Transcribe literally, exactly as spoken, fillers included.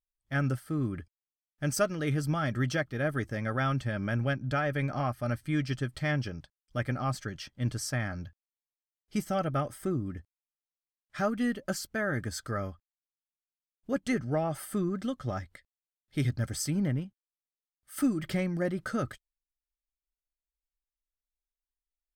and the food, and suddenly his mind rejected everything around him and went diving off on a fugitive tangent, like an ostrich into sand. He thought about food. How did asparagus grow? What did raw food look like? He had never seen any. Food came ready cooked.